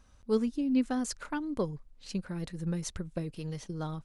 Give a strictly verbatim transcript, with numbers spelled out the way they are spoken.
Will the universe crumble? She cried with the most provoking little laugh.